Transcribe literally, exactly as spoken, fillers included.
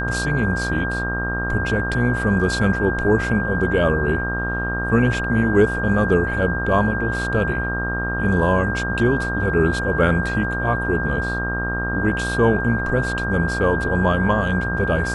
singing seats, projecting from the central portion of the gallery, furnished me with another hebdomadal study, in large gilt letters of antique awkwardness, which so impressed themselves on my mind that I